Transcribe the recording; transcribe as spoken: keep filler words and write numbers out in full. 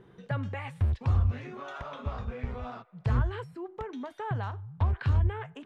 एकदम बेस्ट। डाला सुपर मसाला और खाना